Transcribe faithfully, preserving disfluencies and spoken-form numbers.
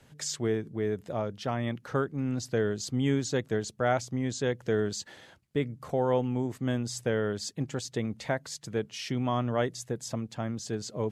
with with uh, giant curtains. There's music. There's brass music. There's big choral movements. There's interesting text that Schumann writes that sometimes is